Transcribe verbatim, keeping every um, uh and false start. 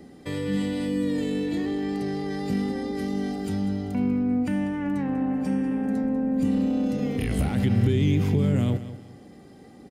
If I could be where I